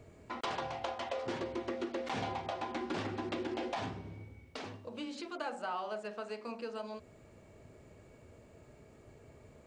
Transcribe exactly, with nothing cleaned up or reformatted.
O objetivo das aulas é fazer com que os alunos